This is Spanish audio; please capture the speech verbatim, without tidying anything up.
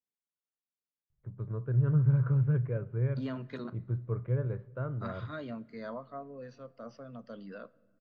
que pues no tenían otra cosa que hacer Y aunque la, y pues porque era el estándar. ajá, y aunque ha bajado esa tasa de natalidad,